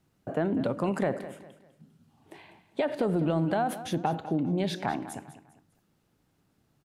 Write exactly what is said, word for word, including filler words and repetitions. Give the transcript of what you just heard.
Zatem do konkretów. Jak to wygląda w przypadku mieszkańca?